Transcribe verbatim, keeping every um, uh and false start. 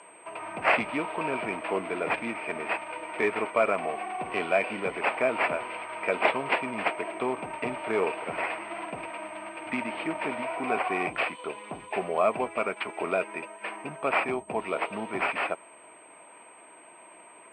Siguió con el Rincón de las Vírgenes, Pedro Páramo, El Águila Descalza, Calzón sin Inspector, entre otras. Dirigió películas de éxito, como Agua para Chocolate, Un paseo por las nubes y Zapatos.